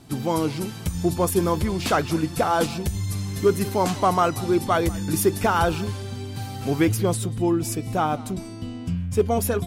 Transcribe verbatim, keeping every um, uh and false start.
Devant jour pour penser dans vie où chaque jour les cajou. Yo dit femme pas mal pour réparer, li c'est cajou. Mauvaise expérience sous pôle, c'est tatou. C'est pas un seul